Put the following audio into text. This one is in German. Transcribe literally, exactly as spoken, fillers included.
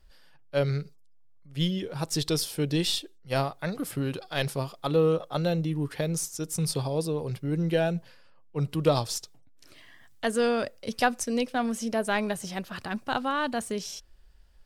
Ähm, wie hat sich das für dich ja angefühlt? Einfach alle anderen, die du kennst, sitzen zu Hause und würden gern und du darfst. Also ich glaube, zunächst mal muss ich da sagen, dass ich einfach dankbar war, dass ich